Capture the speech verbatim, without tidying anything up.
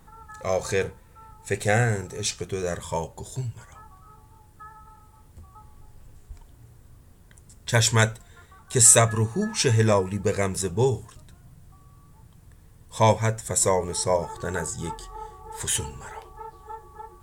آخر فکند عشق تو در خاک و خون مرا. چشمت که صبر و هوش هلالی به غمزه برد، خواهد فسانه ساختن از یک فسون مرا.